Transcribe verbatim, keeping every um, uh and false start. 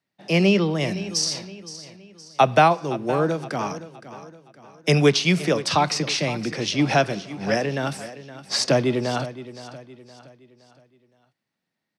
any lens about the Word of God in which you feel toxic shame because you haven't read enough, studied enough,